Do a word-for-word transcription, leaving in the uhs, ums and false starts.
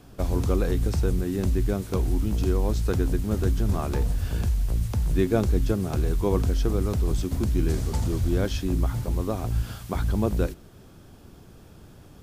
howlgalo ay ka sameeyeen deegaanka Urinji ee hoostaga degmada Jamaale deegaanka Jamaale ee gobolka Shabeellaha Hoose ku dilay gudoomiyaashii maxkamadaha maxkamadda